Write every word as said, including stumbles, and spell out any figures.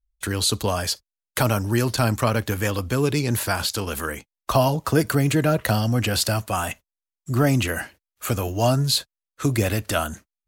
Real supplies. Count on real-time product availability and fast delivery. Call, click Grainger dot com or just stop by. Grainger, for the ones who get it done.